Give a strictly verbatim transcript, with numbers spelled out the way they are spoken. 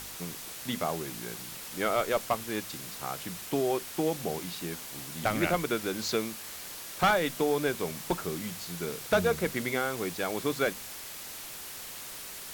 嗯，立法委员，你要要要帮这些警察去多多谋一些福利，因为他们的人生太多那种不可预知的，大家可以平平安安回家。我说实在。